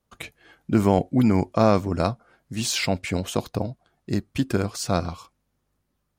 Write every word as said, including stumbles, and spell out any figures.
devant Uno Aavola, vice-champion sortant, et Peter Saar.